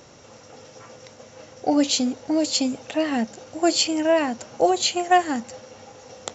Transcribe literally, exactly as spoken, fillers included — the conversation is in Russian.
очень очень рад очень рад очень рад